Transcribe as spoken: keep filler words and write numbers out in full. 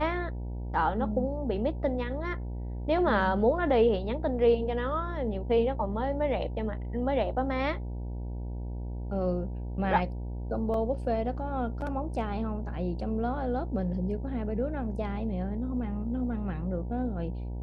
sợ nó cũng bị miss tin nhắn á. Nếu mà muốn nó đi thì nhắn tin riêng cho nó, nhiều khi nó còn mới mới rẹp cho mà mới rẹp á má. Ừ, mà Rồi. combo buffet đó có có món chay không? Tại vì trong lớp lớp mình hình như có hai ba đứa nó ăn chay mẹ ơi, nó không ăn nó không ăn mặn được á, rồi